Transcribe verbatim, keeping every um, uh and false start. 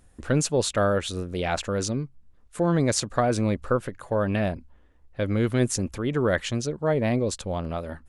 Principal stars of the asterism, forming a surprisingly perfect coronet, have movements in three directions at right angles to one another.